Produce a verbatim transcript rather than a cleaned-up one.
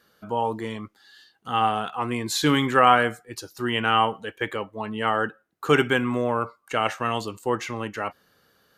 ball game. Uh, on the ensuing drive, it's a three and out. They pick up one yard. Could have been more. Josh Reynolds unfortunately dropped